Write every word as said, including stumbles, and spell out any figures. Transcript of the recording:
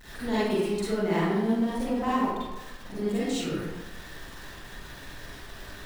And I give you to a man I know nothing about, an adventurer.